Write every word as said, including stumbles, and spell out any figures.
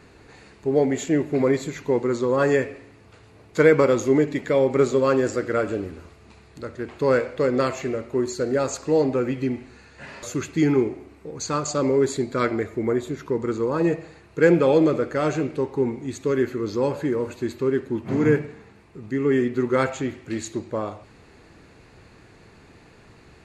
Po mom mišljenju, humanističko obrazovanje treba razumeti kao obrazovanje za građanina. Dakle, to je, to je način na koji sam ja sklon da vidim suštinu same ove sintagme humanističko obrazovanje, premda odmah da kažem, tokom istorije filozofije, opšte istorije kulture, bilo je i drugačijih pristupa